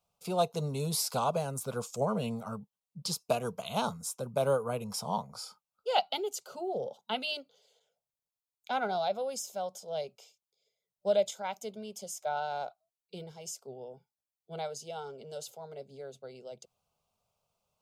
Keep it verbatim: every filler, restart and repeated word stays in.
I feel like the new ska bands that are forming are just better bands. They're better at writing songs. Yeah, and it's cool. I mean, I don't know. I've always felt like what attracted me to ska in high school when I was young, in those formative years where you like